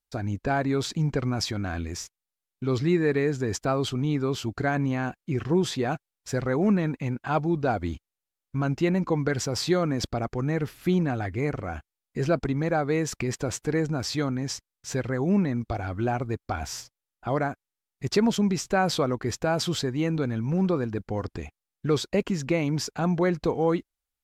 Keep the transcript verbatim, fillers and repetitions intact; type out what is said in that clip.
sanitarios internacionales. Los líderes de Estados Unidos, Ucrania y Rusia se reúnen en Abu Dhabi. Mantienen conversaciones para poner fin a la guerra. Es la primera vez que estas tres naciones se reúnen para hablar de paz. Ahora, echemos un vistazo a lo que está sucediendo en el mundo del deporte. Los X Games han vuelto hoy